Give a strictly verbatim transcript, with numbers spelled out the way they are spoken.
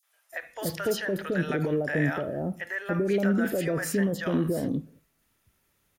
È posta al centro della contea ed è lambita dal fiume Saint Johns.